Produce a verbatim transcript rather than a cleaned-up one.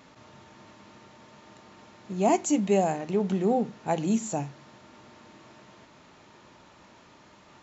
я тебя люблю алиса